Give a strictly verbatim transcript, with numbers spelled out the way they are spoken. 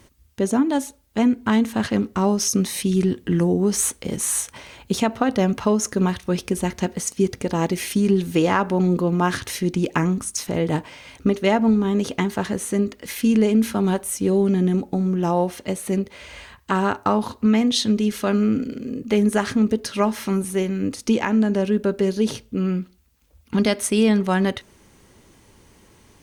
Besonders wenn einfach im Außen viel los ist. Ich habe heute einen Post gemacht, wo ich gesagt habe, es wird gerade viel Werbung gemacht für die Angstfelder. Mit Werbung meine ich einfach, es sind viele Informationen im Umlauf, es sind äh, auch Menschen, die von den Sachen betroffen sind, die anderen darüber berichten und erzählen wollen.